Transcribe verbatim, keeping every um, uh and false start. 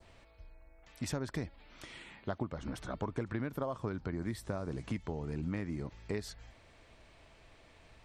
¿Y sabes qué? La culpa es nuestra, porque el primer trabajo del periodista, del equipo, del medio, es